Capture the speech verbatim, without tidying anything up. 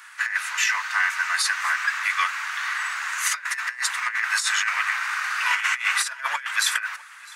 for a short time, then I said, no, you got thirty days to make a decision what you do. So I waited with